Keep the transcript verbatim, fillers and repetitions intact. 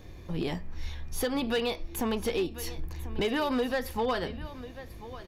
Oh yeah. Somebody bring it something to eat. Maybe we'll move us forward.